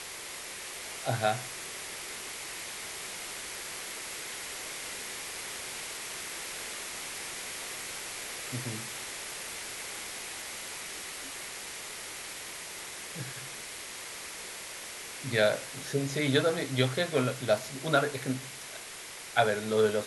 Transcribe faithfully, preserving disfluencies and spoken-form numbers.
Ajá. Ujú. Ya, sí, sí, yo también, yo es que con la las una vez es que, a ver, lo de los